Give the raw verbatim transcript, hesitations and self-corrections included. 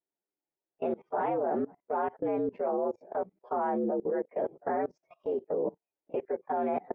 In Phylum, Rockman draws upon the work of Ernst Haeckel, a proponent of